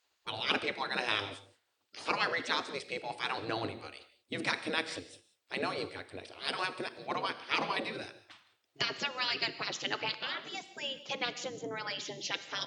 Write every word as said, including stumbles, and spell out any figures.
that a lot of people are going to have. How do I reach out to these people if I don't know anybody? You've got connections. I know you've got connections. I don't have connections. What do I, how do I do that? That's a really good question. Okay, obviously connections and relationships help